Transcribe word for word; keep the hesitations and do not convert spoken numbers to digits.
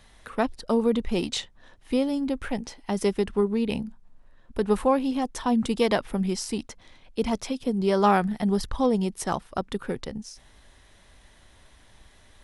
crept over the page, feeling the print as if it were reading. But before he had time to get up from his seat, it had taken the alarm and was pulling itself up the curtains.